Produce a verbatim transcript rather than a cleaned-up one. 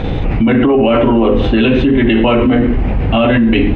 Metro Water Works, Electricity Department, R and B.